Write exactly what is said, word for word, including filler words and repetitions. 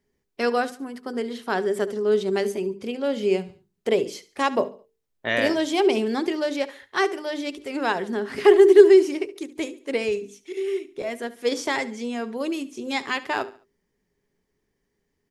Eu gosto muito quando eles fazem essa trilogia, mas assim, trilogia. Três. Acabou. É, Trilogia mesmo, não trilogia. Ah, trilogia que tem vários. Não, eu quero uma trilogia que tem três. Que é essa fechadinha, bonitinha, acabou.